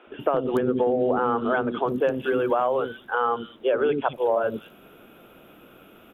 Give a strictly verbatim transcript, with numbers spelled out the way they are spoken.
started to win the ball um, around the contest really well, and um, yeah, really capitalised.